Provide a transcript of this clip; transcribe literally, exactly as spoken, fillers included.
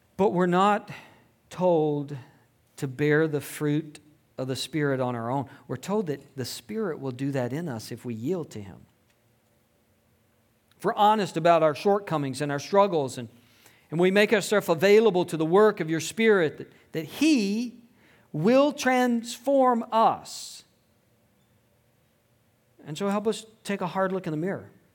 But we're not told to bear the fruit of the Spirit on our own. We're told that the Spirit will do that in us if we yield to Him. If we're honest about our shortcomings and our struggles, and, and we make ourselves available to the work of your Spirit, that, that He will transform us. And so help us take a hard look in the mirror.